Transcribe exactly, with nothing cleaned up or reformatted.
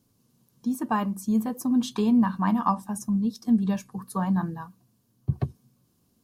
Diese beiden Zielsetzungen stehen nach meiner Auffassung nicht im Widerspruch zueinander.